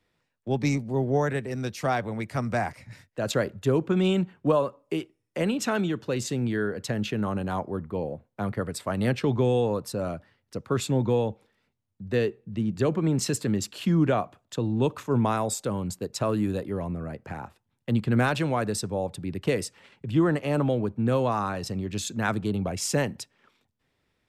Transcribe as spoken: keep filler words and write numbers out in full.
will be rewarded in the tribe when we come back. That's right. Dopamine. Well, it, anytime you're placing your attention on an outward goal, I don't care if it's a financial goal, it's a, it's a personal goal, the, the dopamine system is queued up to look for milestones that tell you that you're on the right path. And you can imagine why this evolved to be the case. If you were an animal with no eyes and you're just navigating by scent,